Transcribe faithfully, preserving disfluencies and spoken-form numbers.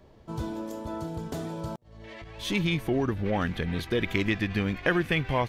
Sheehy Ford of Warrenton is dedicated to doing everything possible